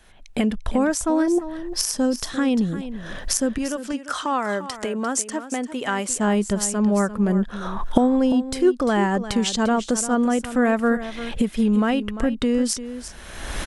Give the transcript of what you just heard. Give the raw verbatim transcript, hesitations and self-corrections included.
And porcelain, and porcelain so, so tiny, tiny, so beautifully, so beautifully carved, carved, they must they have must meant have the eyesight the of some workman, workman only, only too glad to shut out the sunlight, sunlight forever, forever if he, if might, he might produce, produce